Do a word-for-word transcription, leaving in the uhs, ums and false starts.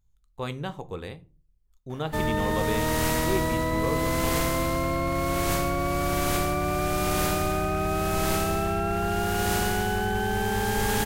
কন্যাসকলে ঊনাষী দিনৰ বাবে এই বীজবোৰৰ যত্ন লয়।